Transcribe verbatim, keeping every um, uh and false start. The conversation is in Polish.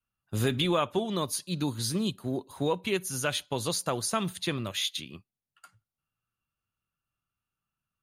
Wybiła północ i duch znikł, chłopiec zaś pozostał sam w ciemności.